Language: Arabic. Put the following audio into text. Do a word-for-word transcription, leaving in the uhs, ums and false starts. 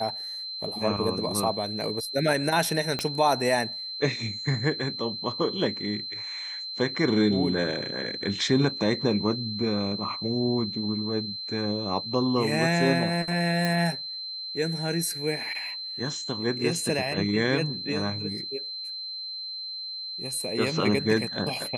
فالحوار لا بجد بقى والله. صعب علينا قوي، بس ده ما يمنعش ان احنا نشوف بعض يعني. طب بقول لك ايه، فاكر ال- قول. الشله بتاعتنا، الواد محمود والواد عبد الله والواد سامح؟ ياه، يا نهار اسوح. يا اسطى بجد، يا يا اسطى اسطى كانت العيال دي ايام بجد، يا يا نهار لهوي. اسود. يا اسطى يا ايام اسطى انا بجد بجد كانت تحفه.